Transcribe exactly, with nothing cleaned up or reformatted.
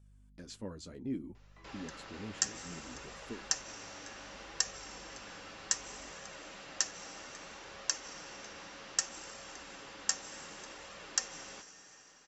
As far as I knew, the explanation was maybe a good fit.